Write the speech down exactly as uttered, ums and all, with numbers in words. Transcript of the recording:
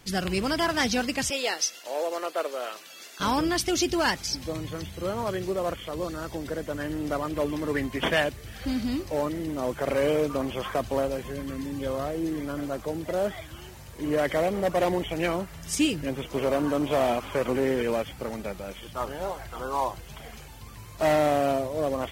De Rubí, bona tarda, Jordi Caselles. Hola, bona tarda. A on esteu situats? Doncs ens trobem a l'Avinguda Barcelona, concretament davant del número vint-i-set, uh-huh. on el carrer doncs, està ple de gent amunt i avall, anant de compres, i acabem de parar amb un senyor, sí. i ens posarem doncs, a fer-li les preguntetes. Està bé, està bé. Uh, hola, bones